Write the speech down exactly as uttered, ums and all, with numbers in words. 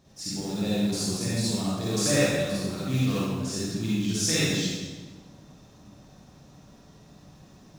Si può vedere in questo senso Matteo sette, questo capitolo sette, quindici e sedici.